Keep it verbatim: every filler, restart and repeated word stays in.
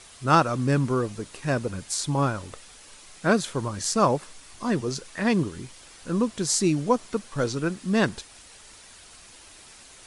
Not a member of the cabinet smiled. As for myself, I was angry, and looked to see what the president meant.